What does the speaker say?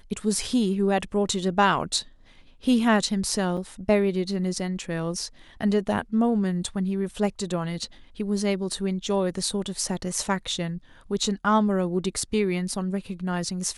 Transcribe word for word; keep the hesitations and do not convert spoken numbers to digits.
It was he who had brought it about. He had himself buried it in his entrails, and at that moment when he reflected on it, he was able to enjoy the sort of satisfaction which an armourer would experience on recognizing his